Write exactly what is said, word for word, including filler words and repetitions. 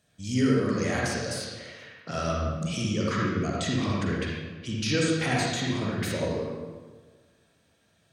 year early access, um, he accrued about two hundred. He just passed two hundred follow